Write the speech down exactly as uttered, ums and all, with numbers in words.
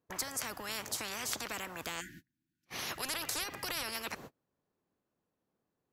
안전사고에 주의하시기 바랍니다. 오늘은 기압골의 영향을